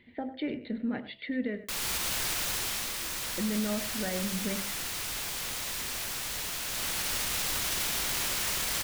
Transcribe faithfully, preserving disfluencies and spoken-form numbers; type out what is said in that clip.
Subject of much Tudor in the North Rhine West